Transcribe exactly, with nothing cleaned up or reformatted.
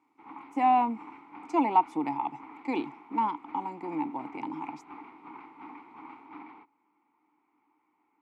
Se, se oli lapsuuden haave. Kyllä. Mä aloin kymmenvuotiaana harrastaa.